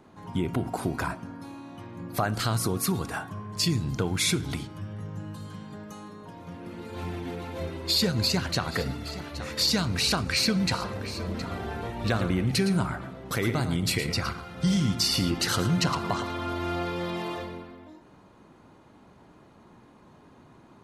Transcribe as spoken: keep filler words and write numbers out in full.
也不枯干，凡他所做的尽都顺利。向下扎根，向上生长，让林真儿陪伴您全家一起成长吧。